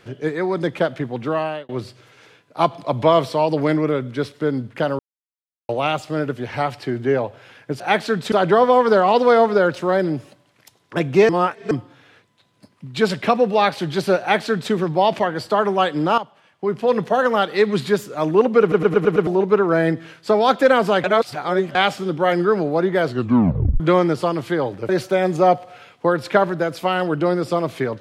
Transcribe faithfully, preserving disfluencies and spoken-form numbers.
It, it wouldn't have kept people dry. It was up above, so all the wind would have just been kind of a last minute if you have to deal. It's extra. I drove over there, all the way over there. It's raining. I get my, just a couple blocks or just an extra two for ballpark. It started lighting up. When we pulled in the parking lot, it was just a little bit of a little bit of rain. So I walked in. I was like, I was asking the bride and groom, well, what are you guys going to do? We're doing this on the field. If it stands up where it's covered, that's fine. We're doing this on a field.